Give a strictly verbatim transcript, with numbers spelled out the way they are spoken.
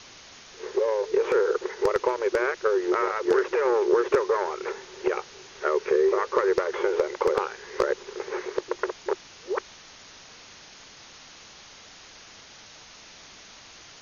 Well, yes, sir. Want to call me back, or you? Uh, we're still we're still going. Yeah. Okay. I'll call you back as soon as I'm clear. Fine. Right.